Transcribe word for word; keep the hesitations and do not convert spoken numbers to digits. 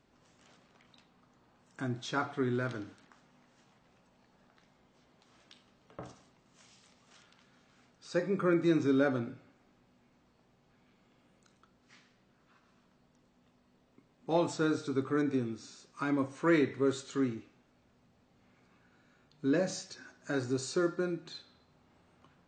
and chapter eleven. Second Corinthians eleven. Paul says to the Corinthians, I am afraid, verse three, lest as the serpent